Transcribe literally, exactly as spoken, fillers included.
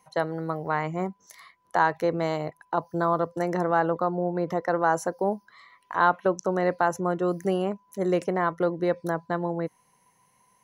जामुन मंगवाए हैं ताकि मैं अपना और अपने घर वालों का मुंह मीठा करवा सकूं। आप लोग तो मेरे पास मौजूद नहीं हैं, लेकिन आप लोग भी अपना अपना मुंह मीठा